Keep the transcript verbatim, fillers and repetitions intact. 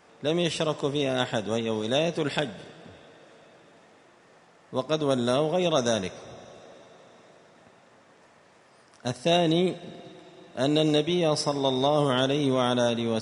لم يشرك فيها أحد، وهي ولاية الحج، وقد ولاه غير ذلك. الثاني أن النبي صلى الله عليه وعلى آله وسلم